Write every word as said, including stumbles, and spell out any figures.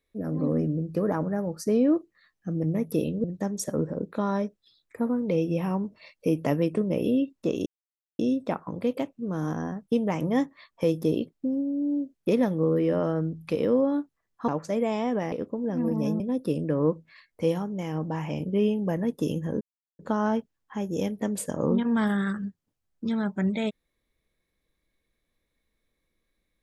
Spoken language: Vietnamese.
là người mình chủ động ra một xíu và mình nói chuyện, mình tâm sự thử coi có vấn đề gì không. Thì tại vì tôi nghĩ chị chỉ chọn cái cách mà im lặng á, thì chị chỉ là người uh, kiểu không độc xảy ra, bà kiểu cũng là người nhạy Ừ. nói chuyện được. Thì hôm nào bà hẹn riêng bà nói chuyện thử coi, hai chị em tâm sự. nhưng mà nhưng mà vấn đề